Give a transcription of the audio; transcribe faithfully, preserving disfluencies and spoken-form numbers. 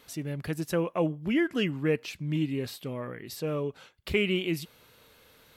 see them because it's a, a weirdly rich media story. So Katie is